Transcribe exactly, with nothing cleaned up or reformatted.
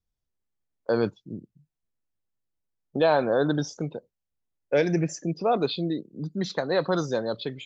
Evet. Yani öyle bir sıkıntı. Öyle de bir sıkıntı var da şimdi gitmişken de yaparız yani yapacak bir